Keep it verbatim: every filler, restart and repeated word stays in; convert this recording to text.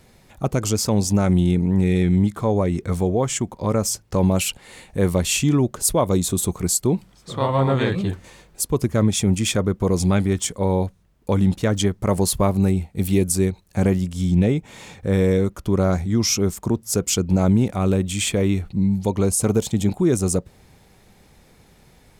A także są z nami Mikołaj Wołosiuk oraz Tomasz Wasiluk. Sława Jezusu Chrystu. Sława na wieki. Spotykamy się dziś, aby porozmawiać o Olimpiadzie Prawosławnej Wiedzy Religijnej, e, która już wkrótce przed nami, ale dzisiaj w ogóle serdecznie dziękuję za zaproszenie.